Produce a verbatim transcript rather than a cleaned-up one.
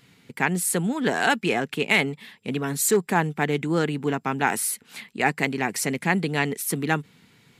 Kan semula B L K N yang dimansuhkan pada dua ribu lapan belas. Ia akan dilaksanakan dengan sembilan